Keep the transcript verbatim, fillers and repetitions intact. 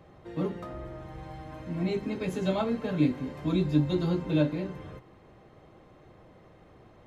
और मैंने इतने पैसे जमा भी कर लिए थे, पूरी जिद्दोजहद लगाकर